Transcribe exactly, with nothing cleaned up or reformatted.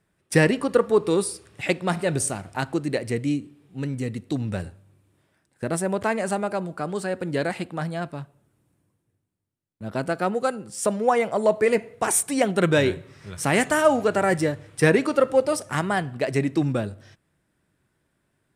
Jariku terputus, hikmahnya besar. Aku tidak jadi menjadi tumbal. Karena saya mau tanya sama kamu, kamu saya penjara hikmahnya apa? Nah kata kamu kan semua yang Allah pilih pasti yang terbaik. Ya, saya tahu kata raja, jariku terputus aman, gak jadi tumbal.